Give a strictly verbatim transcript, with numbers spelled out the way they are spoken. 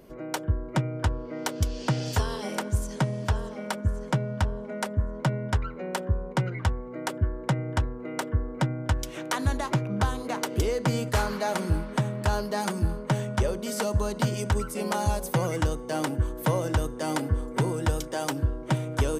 Baby, calm down, calm down. Yo, this your body, it puts in my heart for lockdown, for lockdown, oh lockdown. Yo,